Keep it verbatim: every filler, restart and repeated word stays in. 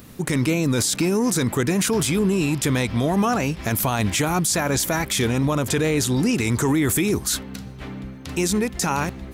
who can gain the skills and credentials you need to make more money and find job satisfaction in one of today's leading career fields. Isn't it time